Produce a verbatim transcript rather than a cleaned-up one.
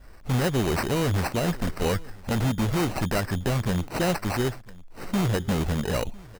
He never was ill in his life before, and he behaved to Doctor Duncan just as if he had made him ill.